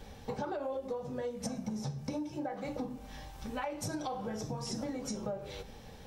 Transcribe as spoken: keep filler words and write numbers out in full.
The Cameroon government did this thinking that they could lighten up responsibility, but